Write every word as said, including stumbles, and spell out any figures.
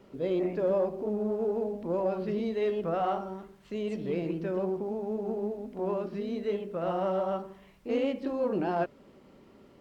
Vento cupo si de paz, il vento cupo si de paz, e tornare.